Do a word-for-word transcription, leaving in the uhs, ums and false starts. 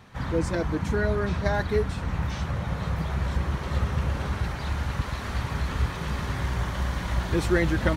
It does have the trailering package. This Ranger comes